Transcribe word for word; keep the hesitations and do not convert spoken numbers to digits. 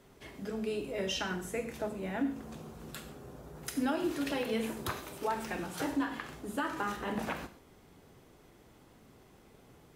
drugiej szansy, kto wie. No i tutaj jest łaska następna, zapachem.